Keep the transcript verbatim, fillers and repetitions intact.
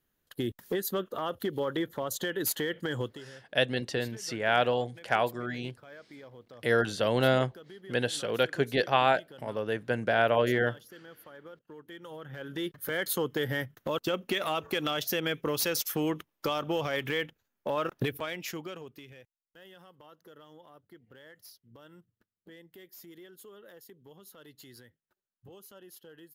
Edmonton, Seattle, Calgary, Arizona, Minnesota could get hot, although they've been bad all year. Protein और healthy fats होते हैं, और जबकि आपके नाश्ते में प्रोसेस्ड फूड, कार्बोहाइड्रेट और रिफाइंड शुगर होती है। मैं यहाँ बात कर रहा हूँ आपके ब्रेड्स, बन, पैनकेक, सीरियल्स और ऐसी बहुत सारी चीज़ें। बहुत सारी स्टडीज